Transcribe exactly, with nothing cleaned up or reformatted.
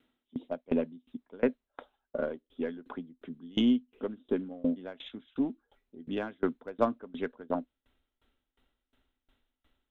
qui s'appelle La Bicyclette, euh, qui a le prix du public. Comme c'est mon village chouchou, eh bien, je le présente comme j'ai présenté